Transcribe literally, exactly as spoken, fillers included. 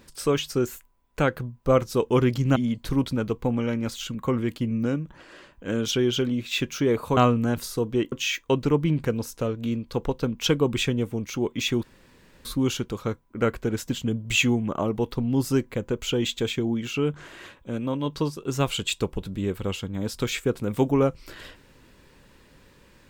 coś, co jest tak bardzo oryginalne i trudne do pomylenia z czymkolwiek innym, że jeżeli się czuje choćby w sobie, choć odrobinkę nostalgii, to potem czego by się nie włączyło i się słyszy to charakterystyczny bzium, albo to muzykę, te przejścia się ujrzy, no, no to zawsze ci to podbije wrażenia. Jest to świetne. W ogóle